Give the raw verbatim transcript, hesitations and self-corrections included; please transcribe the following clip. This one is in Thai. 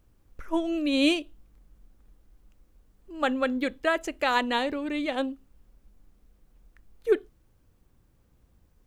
พรุ่งนี้มันวันหยุดราชการนะรู้หรือยังหยุด